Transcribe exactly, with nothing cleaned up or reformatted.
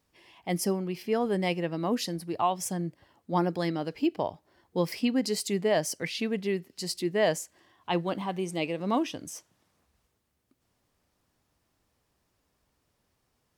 And so when we feel the negative emotions, we all of a sudden want to blame other people. Well, if he would just do this or she would do just do this, I wouldn't have these negative emotions.